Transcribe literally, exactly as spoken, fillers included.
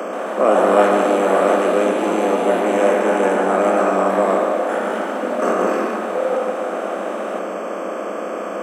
وأزواجه وأهل بيته وذرياته أجمعين. أما بعد